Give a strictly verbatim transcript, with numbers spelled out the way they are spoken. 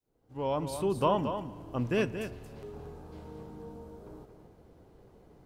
Bro, I'm so dumb. I'm dead.